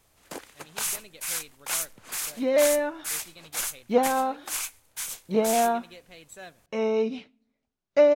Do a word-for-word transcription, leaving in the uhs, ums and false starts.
I mean, he's gonna get paid regardless. Yeah. Is he gonna get paid? Yeah. Yeah. Is he gonna get paid seven? A. A.